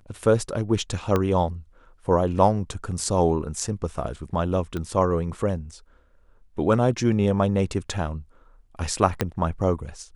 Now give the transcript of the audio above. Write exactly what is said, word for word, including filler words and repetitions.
At first I wished to hurry on, for I longed to console and sympathize with my loved and sorrowing friends. But when I drew near my native town, I slackened my progress.